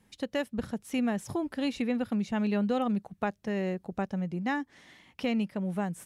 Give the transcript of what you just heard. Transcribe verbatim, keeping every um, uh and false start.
השתתף בחצי מהסכום, קרי שבעים וחמישה מיליון דולר מקופת קופת המדינה. קני כמובן